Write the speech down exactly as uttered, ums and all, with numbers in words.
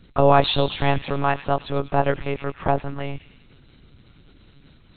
Oh, I shall transfer myself to a better paper presently.